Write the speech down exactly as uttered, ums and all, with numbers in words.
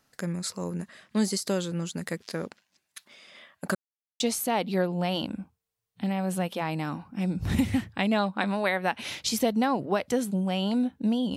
условно. Ну, здесь тоже нужно как-то... Just said, you're lame. And I was like, yeah, I know. I'm I know. I'm aware of that. She said, no, what does lame mean?